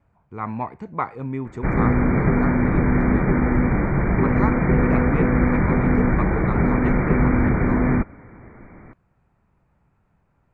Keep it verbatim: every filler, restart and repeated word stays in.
làm mọi thất bại âm mưu chống phá của các thế lực thù địch. Mặt khác, mỗi đảng viên phải có ý thức và cố gắng cao nhất để hoàn thành tốt